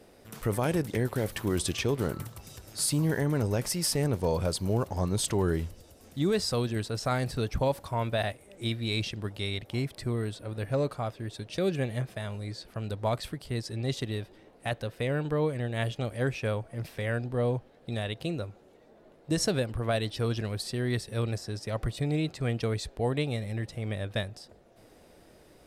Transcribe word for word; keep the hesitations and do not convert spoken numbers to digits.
provided aircraft tours to children. Senior Airman Alexei Sandoval has more on the story. U S soldiers assigned to the twelfth Combat Aviation Brigade gave tours of their helicopters to children and families from the Box for Kids initiative at the Farnborough International Air Show in Farnborough, United Kingdom. This event provided children with serious illnesses the opportunity to enjoy sporting and entertainment events.